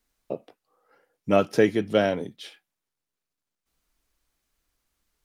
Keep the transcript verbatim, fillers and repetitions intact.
not take advantage.